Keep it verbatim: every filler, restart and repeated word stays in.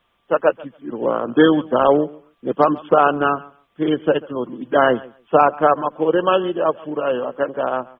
sakatisirwa mbeu dzawo nepamusana pesaikloni Idai. Saka makore maviri apfuurayo akanga